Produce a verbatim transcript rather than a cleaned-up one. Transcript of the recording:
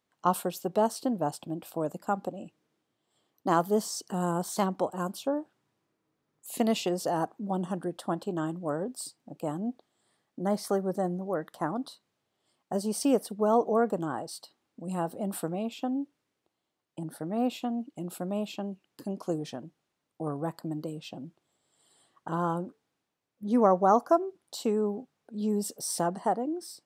offers the best investment for the company. Now this uh, sample answer finishes at one hundred twenty-nine words, again, nicely within the word count. As you see, it's well organized. We have information, information, information, conclusion, or recommendation. Um, you are welcome to use subheadings